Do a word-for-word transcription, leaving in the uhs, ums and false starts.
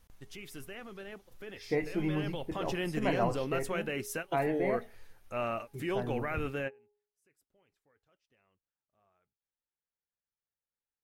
The Chiefs says they haven't been able to finish. They haven't been able to punch it into the end zone. That's why they settled for uh, a field goal rather than